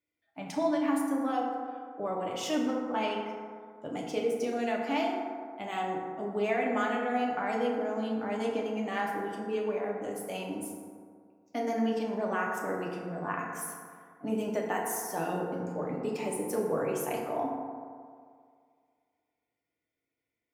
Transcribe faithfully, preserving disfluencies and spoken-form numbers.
I told it has to look or what it should look like, but my kid is doing okay. And I'm aware and monitoring, are they growing? Are they getting enough? We can be aware of those things. And then we can relax where we can relax. And I think that that's so important because it's a worry cycle.